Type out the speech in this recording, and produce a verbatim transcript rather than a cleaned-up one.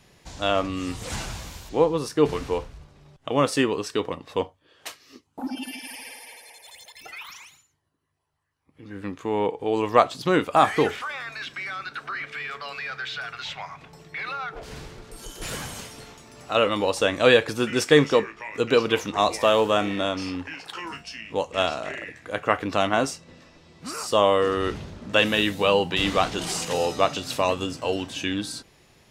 Um, what was the skill point for? I want to see what the skill point was for. Moving for all of Ratchet's move. Ah, cool. Your friend is beyond the debris field on the other side of the swamp. Good luck. I don't remember what I was saying. Oh yeah, because this game's got a bit of a different art style than um, what uh, a Crack in Time has. So they may well be Ratchet's or Ratchet's father's old shoes.